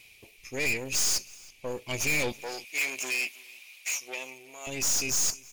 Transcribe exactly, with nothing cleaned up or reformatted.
prayers are available in the premises